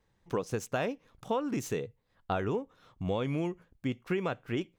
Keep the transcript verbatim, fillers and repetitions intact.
প্ৰচেষ্টাই ফল দিছে আৰু মই মোৰ পিতৃ-মাতৃক